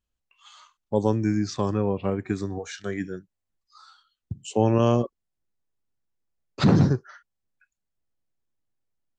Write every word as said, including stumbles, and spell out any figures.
falan dediği sahne var. Herkesin hoşuna giden. Sonra